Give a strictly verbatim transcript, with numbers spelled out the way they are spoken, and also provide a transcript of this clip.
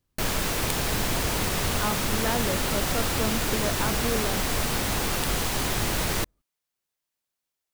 Avu la le fefefem kple abo la.